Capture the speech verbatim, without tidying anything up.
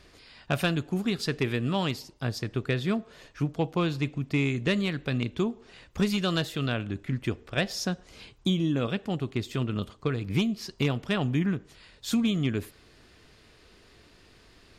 Afin de couvrir cet événement et à cette occasion, je vous propose d'écouter Daniel Panetto, président national de Culture Presse. Il répond aux questions de notre collègue Vince et en préambule souligne le